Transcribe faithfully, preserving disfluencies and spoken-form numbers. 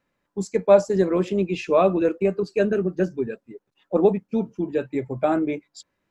उसके पास से जब रोशनी की शुआ गुजरती है तो उसके अंदर वो जज्ब हो जाती है और वो भी टूट फूट जाती है, फोटान भी